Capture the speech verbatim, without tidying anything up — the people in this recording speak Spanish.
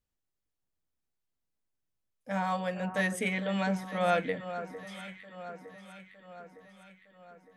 Ah, bueno, entonces sí es lo más probable.